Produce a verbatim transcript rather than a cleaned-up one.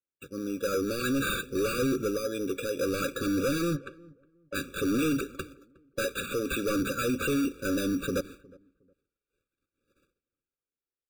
When we go minus, low, the low indicator light comes on, back to mid, back to forty-one to eighty, and then to the